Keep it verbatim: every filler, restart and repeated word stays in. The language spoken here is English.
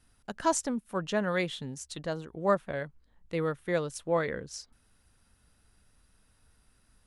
Accustomed for generations to desert warfare, they were fearless warriors.